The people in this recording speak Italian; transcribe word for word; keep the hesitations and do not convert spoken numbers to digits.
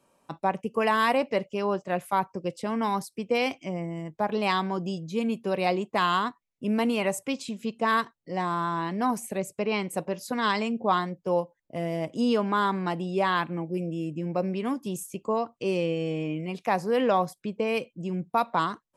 particolare perché oltre al fatto che c'è un ospite, ehm, parliamo di genitorialità, in maniera specifica la nostra esperienza personale in quanto, ehm, io mamma di Jarno, quindi di un bambino autistico, e nel caso dell'ospite di un papà